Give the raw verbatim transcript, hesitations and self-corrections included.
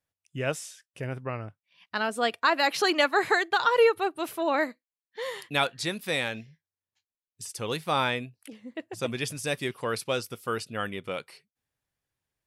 Yes, Kenneth Branagh. And I was like, I've actually never heard the audiobook before. Now, Jim Fan is totally fine. So Magician's Nephew, of course, was the first Narnia book